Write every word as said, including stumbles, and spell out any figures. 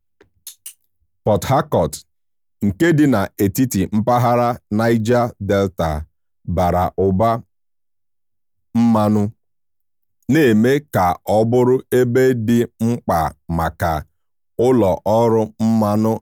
Port Harcourt, nke dị n'etiti mpaghara Niger Delta, bara ụba mmanụ, na-eme ka ọ bụrụ ebe dị mkpa maka ụlọ ọrụ mmanụ